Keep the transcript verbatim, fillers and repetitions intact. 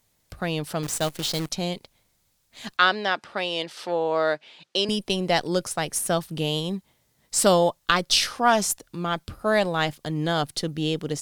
praying from selfish intent. I'm not praying for anything that looks like self-gain. So I trust my prayer life enough to be able to